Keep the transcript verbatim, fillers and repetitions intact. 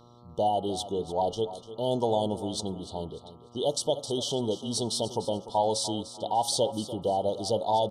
That is good logic, and the line of reasoning behind it. The expectation that easing central bank policy to offset weaker data is at odds